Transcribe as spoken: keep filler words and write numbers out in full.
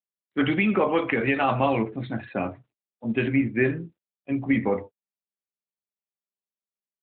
Rydw i'n gorfod gyrru'n aml wythnos nesaf, ond dydw i ddim yn gwybod